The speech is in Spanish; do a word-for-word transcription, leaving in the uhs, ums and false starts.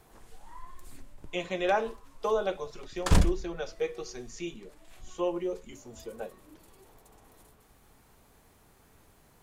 En general, toda la construcción luce un aspecto sencillo, sobrio y funcional.